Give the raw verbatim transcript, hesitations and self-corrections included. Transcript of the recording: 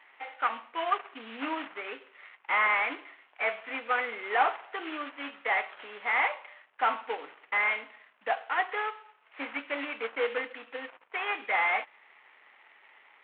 composed music, and everyone loved the music that she had composed. And the other physically disabled people say that